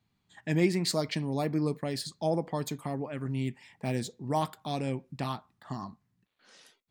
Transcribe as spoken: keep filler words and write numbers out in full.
Amazing selection, reliably low prices, all the parts your car will ever need. That is rock auto dot com.